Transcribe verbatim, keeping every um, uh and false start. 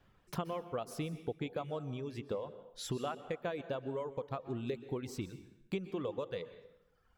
স্থানৰ প্ৰাচীন পকী কামত নিয়োজিত চোলাত সেকা ইটাবোৰৰ কথা উল্লেখ কৰিছিল, কিন্তু লগতে